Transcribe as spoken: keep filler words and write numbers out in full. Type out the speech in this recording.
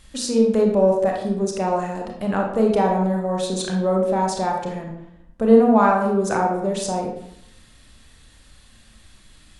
Perceived they both that he was Galahad, and up they gat on their horses and rode fast after him, but in a while he was out of their sight.